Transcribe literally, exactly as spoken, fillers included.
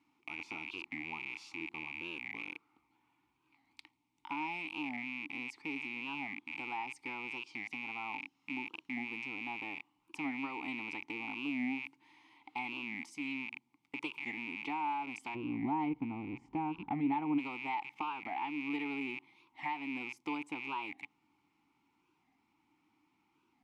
like I said, I just be wanting to sleep in my bed, but I am, it's crazy, you know, the last girl was like, she was thinking about move, moving to another, someone wrote in and was like, they want to move, and then see if they can get a new job and start a new life and all this stuff. I mean, I don't want to go that far, but I'm literally having those thoughts of like,